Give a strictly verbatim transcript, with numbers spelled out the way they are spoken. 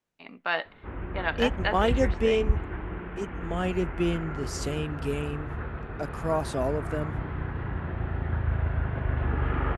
but, you know, It that that's might have interesting. been it might have been the same game across all of them.